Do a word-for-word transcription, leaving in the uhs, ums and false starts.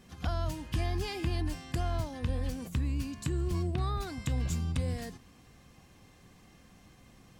Oh, can you hear me calling? Three, two, one, don't you dare.